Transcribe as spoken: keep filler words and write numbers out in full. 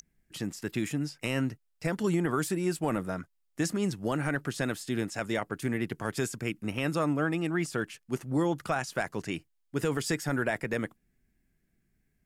institutions, and Temple University is one of them. This means one hundred percent of students have the opportunity to participate in hands-on learning and research with world-class faculty. With over six hundred academic